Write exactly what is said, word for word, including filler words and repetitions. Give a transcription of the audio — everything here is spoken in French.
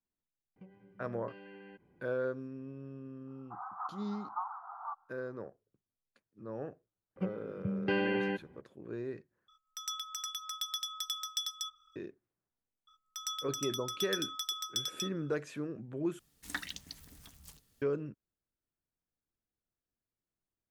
À moi. Euh, qui... Euh, non. Non. Euh, non, ça tu vas pas trouver. Et... Ok, dans quel film d'action Bruce John